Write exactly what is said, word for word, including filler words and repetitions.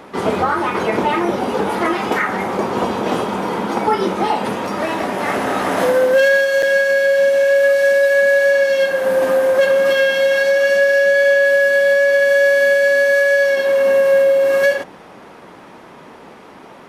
As long after your family and peace come in power. For you did.